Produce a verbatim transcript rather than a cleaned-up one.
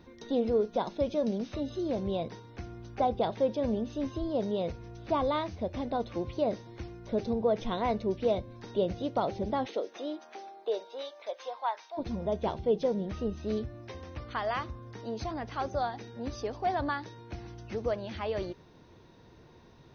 进入缴费证明信息页面。在缴费证明信息页面下拉可看到图片，可通过长按图片点击保存到手机，点击可切换不同的缴费证明信息。好啦，以上的操作您学会了吗？如果您还有疑